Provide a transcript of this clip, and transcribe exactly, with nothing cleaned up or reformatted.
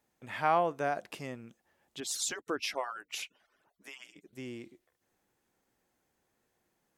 and how that can just supercharge the the